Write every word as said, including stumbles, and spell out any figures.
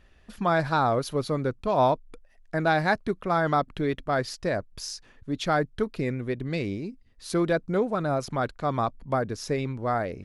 My house was on the top, and I had to climb up to it by steps, which I took in with me, so that no one else might come up by the same way.